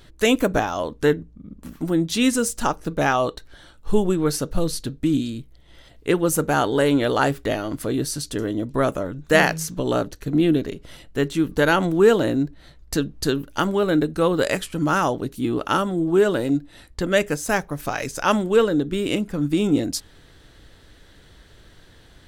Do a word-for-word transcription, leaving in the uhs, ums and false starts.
think about that when Jesus talked about who we were supposed to be, it was about laying your life down for your sister and your brother. That's mm-hmm. beloved community. That you that I'm willing to to I'm willing to go the extra mile with you. I'm willing to make a sacrifice. I'm willing to be inconvenienced.